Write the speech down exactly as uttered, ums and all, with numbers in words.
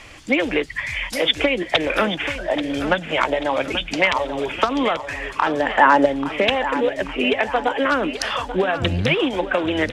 يولد اشكال العنف المبني على نوع الاجتماع والمسلط على على النساء في الفضاء العام. ومن بين مكونات